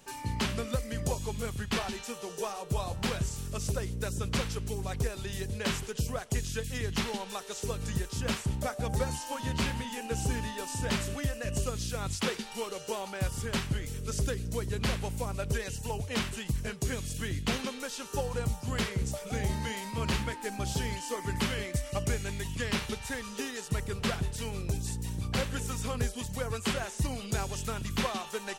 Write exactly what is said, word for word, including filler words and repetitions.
Now let me welcome everybody to the Wild Wild West, a state that's untouchable like Elliot Ness. The track hits your eardrum like a slug to your chest. Pack a vest for your Jimmy in the city of sex. We in that sunshine state where the bomb ass hemp be. The state where you never find a dance floor empty and pimp speed. On a mission for them greens, lean, mean, money making machines serving fiends. I've been in the game for ten years making rap tunes. Ever since Honeys was wearing Sassoon. Now it's ninety-five and they